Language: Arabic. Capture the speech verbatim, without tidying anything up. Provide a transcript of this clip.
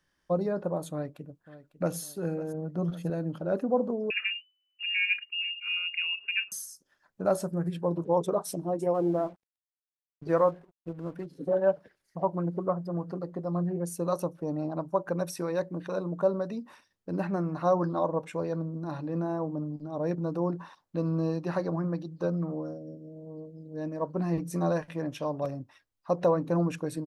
قرية تبع سوهاج كده. بس آه، دول خلاني وخالاتي، وبرضه للأسف ما فيش برضه تواصل أحسن حاجة ولا زيارات، ما فيش كفاية، بحكم إن كل واحد زي ما قلت لك كده منهي. بس للأسف يعني أنا بفكر نفسي وإياك من خلال المكالمة دي إن إحنا نحاول نقرب شوية من أهلنا ومن قرايبنا دول، لأن دي حاجة مهمة جدا، و- ويعني ربنا هيجزينا عليها خير إن شاء الله يعني، حتى وإن كانوا مش كويسين.